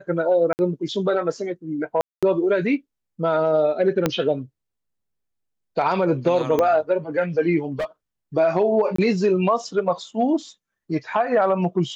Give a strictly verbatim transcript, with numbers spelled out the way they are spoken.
انا اه ام كلثوم بقى لما سمعت الحوار اللي هو بيقولها دي، ما قالت انا مش هغني. فعملت يا نهار ضربه بقى، ابيض. ضربه جامده ليهم بقى. بقى هو نزل مصر مخصوص يتحايل على ام كلثوم